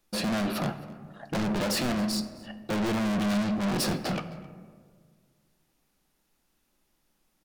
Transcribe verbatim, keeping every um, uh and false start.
alfa, las operaciones perdieron el dinamismo del sector.